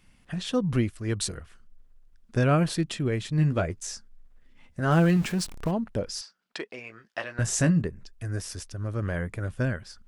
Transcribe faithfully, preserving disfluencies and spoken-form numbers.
I shall briefly observe that our situation invites, and our interests prompt us, to aim at an ascendant in the system of American affairs.